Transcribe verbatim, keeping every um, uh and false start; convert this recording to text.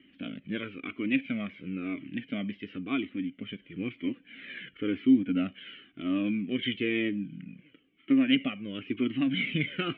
stave. Teraz ako nechcem vás, nechcem, aby ste sa báli chodiť po všetkých mostoch, ktoré sú teda um, určite teda nepadnú asi pod vami,